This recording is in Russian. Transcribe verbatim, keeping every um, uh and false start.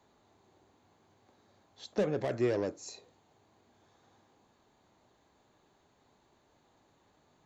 Что мне поделать?